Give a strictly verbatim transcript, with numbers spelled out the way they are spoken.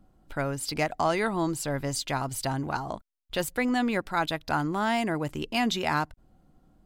pros to get all your home service jobs done well. Just bring them your project online or with the Angie app.